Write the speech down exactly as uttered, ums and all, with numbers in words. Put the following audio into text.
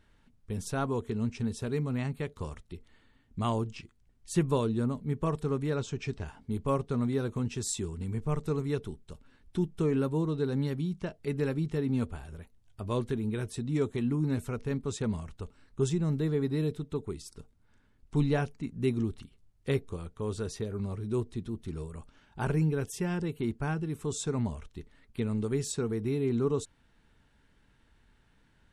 Pensavo che non ce ne saremmo neanche accorti, ma oggi, se vogliono, mi portano via la società, mi portano via le concessioni, mi portano via tutto, tutto il lavoro della mia vita e della vita di mio padre. A volte ringrazio Dio che lui nel frattempo sia morto, così non deve vedere tutto questo. Pugliatti deglutì. Ecco a cosa si erano ridotti tutti loro, a ringraziare che i padri fossero morti, che non dovessero vedere il loro